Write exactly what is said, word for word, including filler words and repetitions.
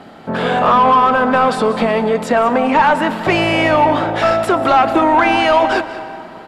I wanna know, so can you tell me how's it feel to block the real?